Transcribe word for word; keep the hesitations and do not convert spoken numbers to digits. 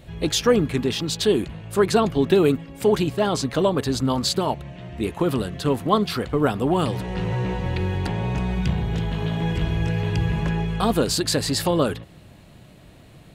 Extreme conditions too, for example doing forty thousand kilometers non-stop, the equivalent of one trip around the world. Other successes followed.